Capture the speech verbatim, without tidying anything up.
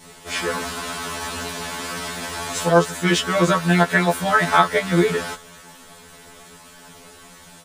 As far as the fish goes up now, California, how can you eat it?